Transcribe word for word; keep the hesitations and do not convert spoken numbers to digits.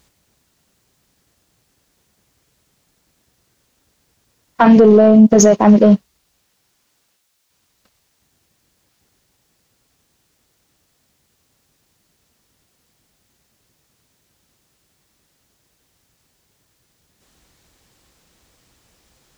الحمد لله، انت ازيك عامل ايه؟